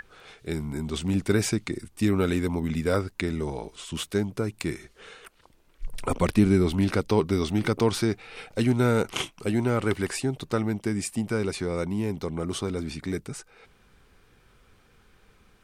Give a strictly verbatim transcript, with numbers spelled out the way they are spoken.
en, en dos mil trece, que tiene una ley de movilidad que lo sustenta y que a partir de dos mil catorce, de dos mil catorce hay una hay una reflexión totalmente distinta de la ciudadanía en torno al uso de las bicicletas.